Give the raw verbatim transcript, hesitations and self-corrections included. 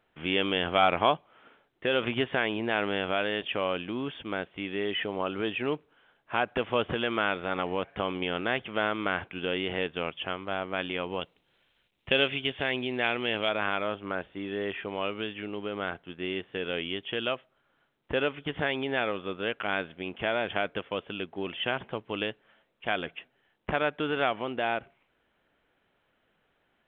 وی محورها. ترافیک سنگین در محور چالوس مسیر شمال به جنوب، حد فاصله مرزن‌آباد تا میانک و محدودهای هزارچند و ولی‌آباد. ترافیک سنگین در محور هراز مسیر شمال به جنوب محدوده سرایی چلاف. ترافیک سنگین در آزادراه قزوین کرج حد فاصله گلشهر تا پل کلک. تردد روان در